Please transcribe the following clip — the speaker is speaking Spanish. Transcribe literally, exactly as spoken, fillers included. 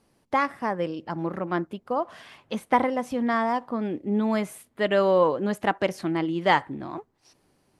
ventaja del amor romántico está relacionada con nuestro, nuestra personalidad, ¿no?